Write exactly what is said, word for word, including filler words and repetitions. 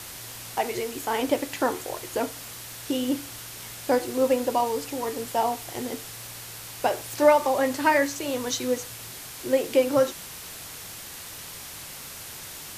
I'm using the scientific term for it. So he starts moving the bubbles towards himself, and then, but throughout the entire scene when she was getting close,